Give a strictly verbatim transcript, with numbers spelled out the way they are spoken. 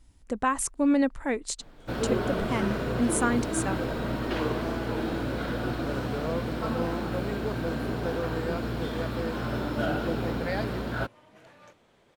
The Basque woman approached, took the pen, and signed herself.